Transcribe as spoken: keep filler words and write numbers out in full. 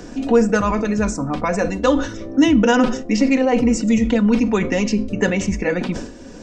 coisa da nova atualização, rapaziada. Então, lembrando, deixa aquele like nesse vídeo que é muito importante e também se inscreve aqui